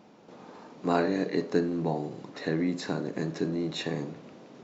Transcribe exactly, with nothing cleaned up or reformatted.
Marie Ethel Bong Terry Tan and Anthony Chen